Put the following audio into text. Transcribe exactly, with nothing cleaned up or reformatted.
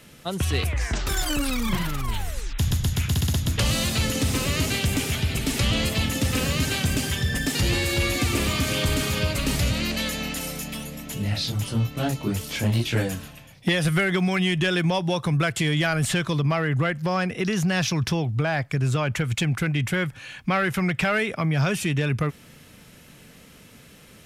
on six. National Talk Black with Trendy Trev. Yes, a very good morning, New Delhi mob. Welcome back to your Yarning Circle, the Murray Grapevine. It is National Talk Black. It is I, Trevor Tim, Trendy Trev. Murray from the Curry. I'm your host for your daily program.